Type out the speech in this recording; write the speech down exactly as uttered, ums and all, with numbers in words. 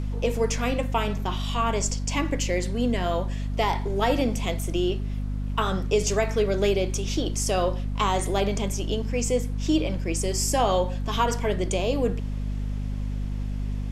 If we're trying to find the hottest temperatures, we know that light intensity um, is directly related to heat. So as light intensity increases, heat increases. So the hottest part of the day would be